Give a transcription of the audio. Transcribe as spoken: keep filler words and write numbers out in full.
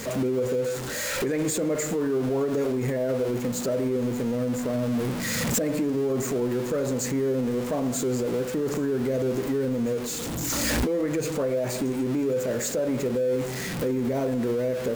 be with us. We thank you so much for your word that we have, that we can study and we can learn from. We thank you, Lord, for your presence here and your promises that where two or three are gathered, that you're in the midst. Lord, we just pray, ask you that you be with our study today, that you guide and direct. I